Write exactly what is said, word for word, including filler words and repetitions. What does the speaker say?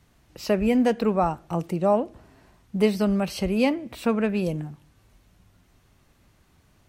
s'havien de trobar al Tirol, des d'on marxarien sobre Viena.